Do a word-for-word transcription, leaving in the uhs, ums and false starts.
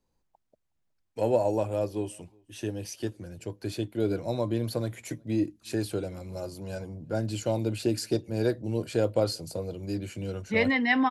Baba Allah razı olsun. Bir şeyim eksik etmedin. Çok teşekkür ederim. Ama benim sana küçük bir şey söylemem lazım. Yani bence şu anda bir şey eksik etmeyerek bunu şey yaparsın sanırım diye düşünüyorum şu an. Gene ne